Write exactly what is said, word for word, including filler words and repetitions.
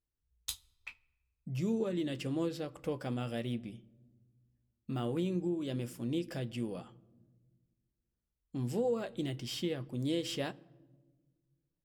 Jua linachomoza kutoka magharibi. Mawingu yamefunika jua. Mvua inatishia kunyesha.